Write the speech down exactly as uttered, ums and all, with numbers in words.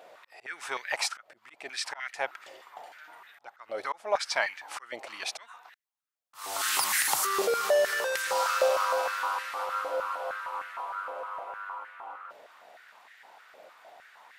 heel veel extra publiek in de straat hebt, dat kan nooit overlast zijn voor winkeliers, toch?